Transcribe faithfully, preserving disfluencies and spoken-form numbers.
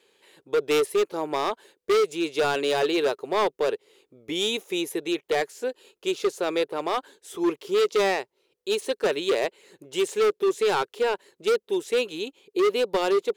बदेसें थमां भेजी जाने आह्‌ली रकमा उप्पर बीह् फीसदी टैक्स किश समें थमां सुर्खियें च ऐ। इस करियै जिसलै तुसें आखेआ जे तुसें गी एह्दे बारे च